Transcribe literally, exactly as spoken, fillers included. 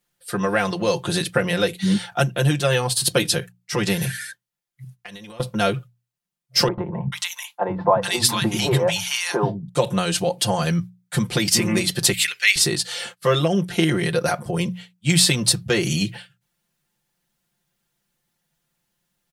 from around the world because it's Premier League. Mm-hmm. And, and who did I ask to speak to? Troy Deeney. And then he was, no, Troy Deeney. And he's like, and he's like he can be here, till God knows what time, completing mm-hmm. these particular pieces. For a long period at that point, you seem to be